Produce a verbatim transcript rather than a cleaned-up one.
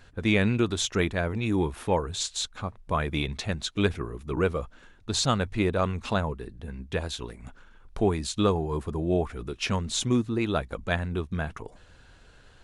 At the end of the straight avenue of forests cut by the intense glitter of the river, the sun appeared unclouded and dazzling, poised low over the water that shone smoothly like a band of metal.